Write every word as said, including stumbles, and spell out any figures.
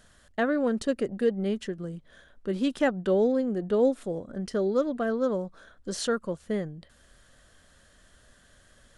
Everyone took it good-naturedly, but he kept doling the doleful until little by little the circle thinned.